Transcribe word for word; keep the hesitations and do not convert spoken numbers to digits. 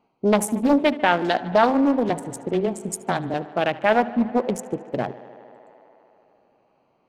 La siguiente tabla da una de las estrellas estándar para cada tipo espectral.